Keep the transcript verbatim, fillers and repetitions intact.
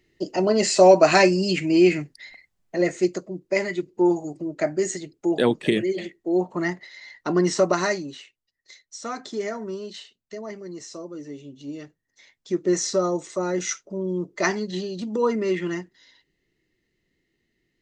A maniçoba, raiz mesmo, ela é feita com perna de porco, com cabeça de É porco, o com quê? orelha de porco, né? A maniçoba raiz. Só que realmente tem umas maniçobas hoje em dia que o pessoal faz com carne de, de boi mesmo, né?